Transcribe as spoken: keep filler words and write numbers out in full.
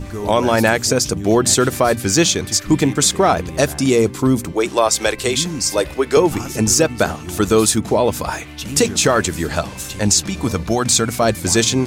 online access to board-certified physicians who can prescribe F D A-approved weight loss medications like Wegovy and Zepbound for those who qualify. Take charge of your health and speak with a board-certified physician